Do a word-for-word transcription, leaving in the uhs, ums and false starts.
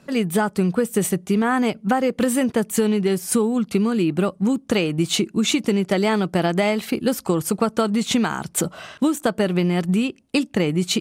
realizzato in queste settimane varie presentazioni del suo ultimo libro V tredici, uscito in italiano per Adelphi lo scorso quattordici marzo. V sta per venerdì, il tredici